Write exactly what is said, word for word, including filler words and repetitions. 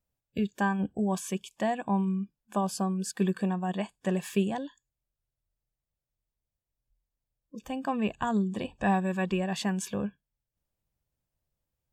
utan åsikter om vad som skulle kunna vara rätt eller fel. Och tänk om vi aldrig behöver värdera känslor.